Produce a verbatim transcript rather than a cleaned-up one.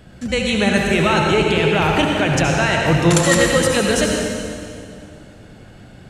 घंटे की मेहनत के बाद ये कैमरा आकर कट जाता है और दोस्तों देखो इसके अंदर से